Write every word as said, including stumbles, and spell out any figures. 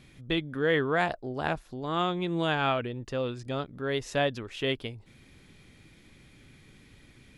Big gray rat laughed long and loud until his gaunt gray sides were shaking.